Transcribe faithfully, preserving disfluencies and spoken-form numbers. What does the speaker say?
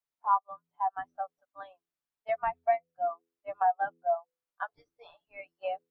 problems, have myself to blame. There my friends go, there my love go. I'm just sitting here, yeah,